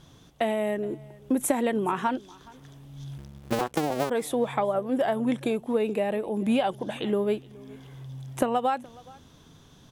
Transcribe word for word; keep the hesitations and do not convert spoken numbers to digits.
mid sahlan maahan dhibaatada ugu horeysa waxa waa mid aan wiilkay ku weyn gaaray oo biyo aan ku dhex iloobay talabaad